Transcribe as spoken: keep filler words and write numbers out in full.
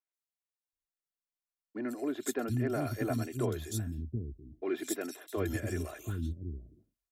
Minun olisi pitänyt elää elämäni toisin. Olisi pitänyt toimia eri lailla.